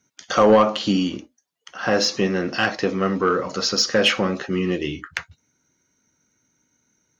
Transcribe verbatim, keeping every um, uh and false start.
Kawaki has been an active member of the Saskatchewan community.